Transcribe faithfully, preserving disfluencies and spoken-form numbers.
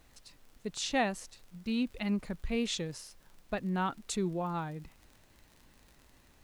The chest deep and capacious, but not too wide.